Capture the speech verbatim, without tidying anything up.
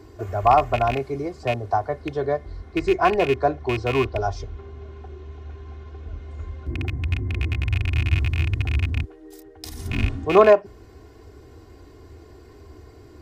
तो दबाव बनाने के लिए सैन्य ताकत की जगह किसी अन्य विकल्प को जरूर तलाशें। उन्होंने